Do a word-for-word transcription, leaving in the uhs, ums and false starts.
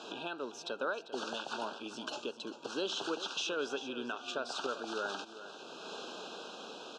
handles to the right is made more easy to get to position, which shows that you do not trust whoever you are in.